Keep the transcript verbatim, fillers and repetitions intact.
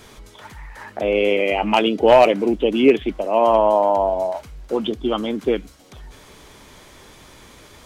eh, a malincuore, brutto a dirsi, però oggettivamente